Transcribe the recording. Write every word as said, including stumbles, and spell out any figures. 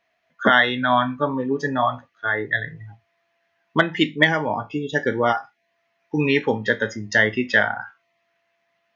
ใครนอนก็ไม่รู้จะนอนกับใครอะไรนะครับมันผิดไหมครับหมอที่ถ้าเกิดว่าพรุ่งนี้ผมจะตัดสินใจที่จะ